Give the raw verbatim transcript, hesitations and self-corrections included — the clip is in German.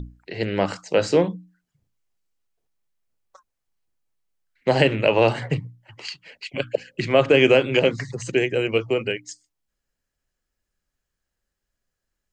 hinmacht, weißt du? Nein, aber ich, ich, mag- ich mag deinen Gedankengang, dass du direkt an den Balkon denkst.